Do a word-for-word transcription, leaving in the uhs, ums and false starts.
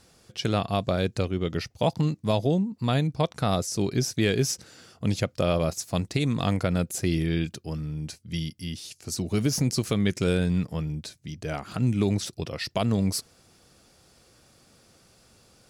Bachelorarbeit darüber gesprochen, warum mein Podcast so ist, wie er ist. Und ich habe da was von Themenankern erzählt und wie ich versuche, Wissen zu vermitteln und wie der Handlungs- oder Spannungs-